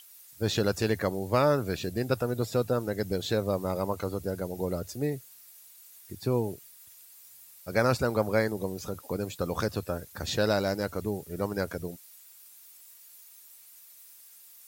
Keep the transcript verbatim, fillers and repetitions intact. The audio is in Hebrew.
ושל אצילי כמובן, ושדינדה תמיד עושה אותם, נגד באר שבע, מהרמה כזאת היה גם הגול העצמי. קיצור, הגנה שלהם גם ראינו, גם במשחק הקודם, שאתה לוחץ אותה, קשה לה להניע כדור, היא לא מניע כדור.